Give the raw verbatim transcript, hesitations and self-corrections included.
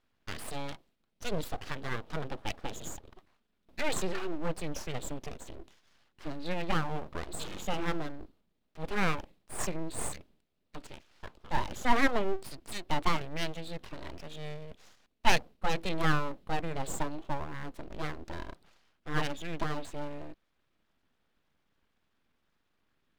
哪些，就你所看到他们的回馈是什么？因为其实他们会进去的书特性，可能因为药物关系，所以他们不太清醒。OK， 对，所以他们只记得在里面就是可能就是被规定要规律的生活啊，怎么样的，然后也是遇到一些